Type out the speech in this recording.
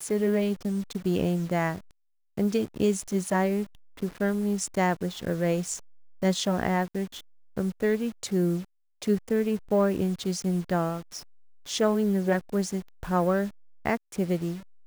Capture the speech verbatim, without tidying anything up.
consideration to be aimed at, and it is desired to firmly establish a race that shall average from thirty-two to thirty-four inches in dogs, showing the requisite power, activity,